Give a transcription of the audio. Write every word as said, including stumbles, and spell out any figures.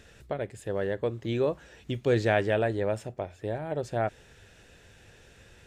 para que se vaya contigo y pues ya ya la llevas a pasear, o sea,